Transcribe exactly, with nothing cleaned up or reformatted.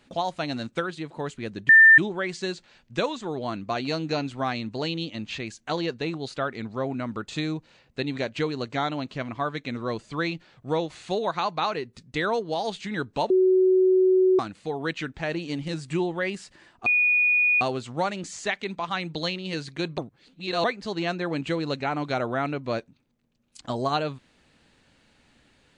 qualifying. And then Thursday, of course, we had the dual races. Those were won by Young Guns Ryan Blaney and Chase Elliott. They will start in row number two. Then you've got Joey Logano and Kevin Harvick in row three. Row four, how about it? Darrell Walsh Junior Bubble for Richard Petty in his dual race. Uh, was running second behind Blaney. His good, you know, right until the end there when Joey Logano got around him, but a lot of